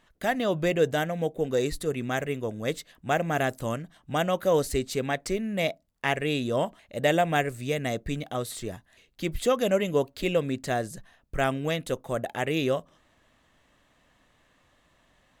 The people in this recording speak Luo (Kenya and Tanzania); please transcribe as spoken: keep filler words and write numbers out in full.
Kane obedo dhano mokwongo e histori mar ringo ng'wech mar marathon manokawo seche matin ne ariyo e dala mar Vienna e piny Austria, Kipchoge noringo kilomitas prang'wen to kod ariyo